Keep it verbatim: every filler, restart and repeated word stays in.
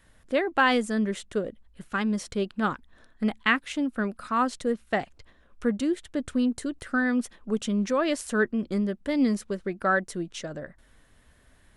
Thereby is understood, if I mistake not, an action from cause to effect, produced between two terms which enjoy a certain independence with regard to each other.